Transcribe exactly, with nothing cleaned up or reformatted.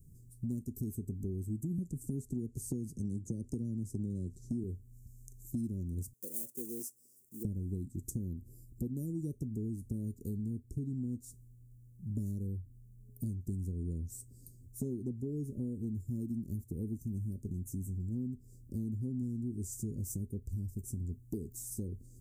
Not the case with the boys. We do have the first three episodes, and they dropped it on us, and they're like, here, feed on this. But after this, you gotta wait your turn. But now we got the boys back, and they're pretty much badder, and things are worse. So the boys are in hiding after everything that happened in season one, and Homelander is still a psychopathic son of a bitch. So